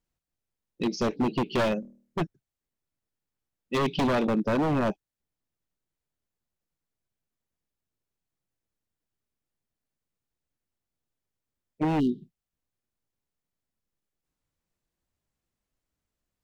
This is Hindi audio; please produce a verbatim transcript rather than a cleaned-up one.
एग्जैक्टली कि क्या है। एक ही बार बनता है ना यार। हम्म।